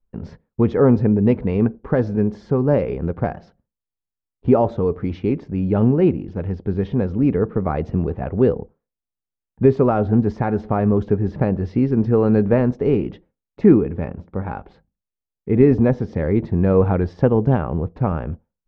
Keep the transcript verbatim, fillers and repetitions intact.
which earns him the nickname President Soleil in the press. He also appreciates the young ladies that his position as leader provides him with at will. This allows him to satisfy most of his fantasies until an advanced age, too advanced perhaps. It is necessary to know how to settle down with time.